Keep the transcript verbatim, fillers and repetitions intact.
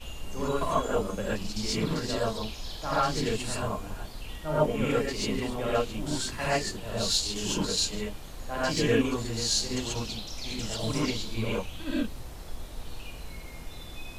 就会放在我们的节目介绍中，大家记得去参考看看。那我们有节目中标记故事开始还有结束的时间，大家记得利用这些时间抽屉去重复练习应用。